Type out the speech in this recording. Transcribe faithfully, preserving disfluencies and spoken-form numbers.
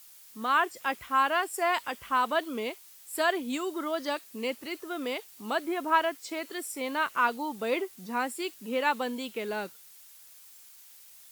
मार्च अठारह सए अठाबन मे sir Hugh रोजक नेतृत्वमे मध्य भारत क्षेत्र सेना आगू बढ़ि झांसीक घेराबंदी कयलक।